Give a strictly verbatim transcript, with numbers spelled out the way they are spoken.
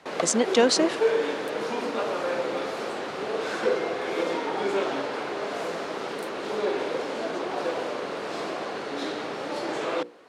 Isn't it, Joseph?